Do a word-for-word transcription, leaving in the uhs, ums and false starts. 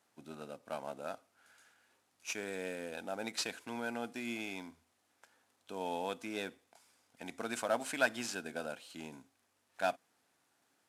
που τούτα τα πράγματα. Και να μην ξεχνούμε ότι το ότι ε, είναι η πρώτη φορά που φυλακίζεται καταρχήν κάποιος